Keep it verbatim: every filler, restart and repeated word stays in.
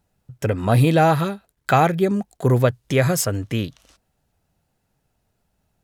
अत्र महिलाः कार्यं कुर्वत्यः सन्ति।